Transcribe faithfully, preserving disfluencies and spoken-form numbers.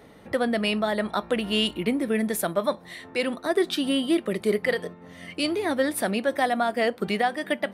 வந்த மேம்பாலம் அப்படியே இடிந்து விழுந்த சம்பவம் பெரும் அதிர்ச்சியை ஏற்படுத்தியிருக்கிறது. இந்தியாவில் சமீப காலமாக புதிதாக கட்ட